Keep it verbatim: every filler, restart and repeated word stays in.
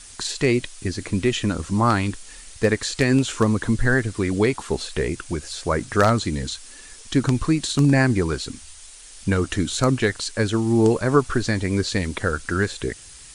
state is a condition of mind that extends from a comparatively wakeful state with slight drowsiness to complete somnambulism. No two subjects, as a rule, ever presenting the same characteristic.